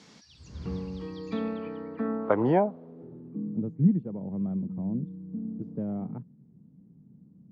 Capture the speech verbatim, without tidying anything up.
Bei mir, und das liebe ich aber auch an meinem Account, ist der